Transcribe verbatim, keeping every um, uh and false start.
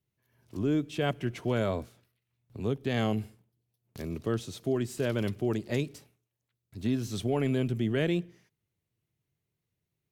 Luke chapter twelve. Look down in verses forty-seven and forty-eight. Jesus is warning them to be ready.